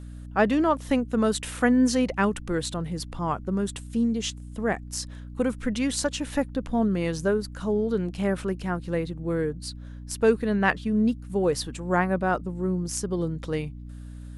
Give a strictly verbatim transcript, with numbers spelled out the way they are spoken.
I do not think the most frenzied outburst on his part, the most fiendish threats, could have produced such effect upon me as those cold and carefully calculated words, spoken in that unique voice which rang about the room sibilantly.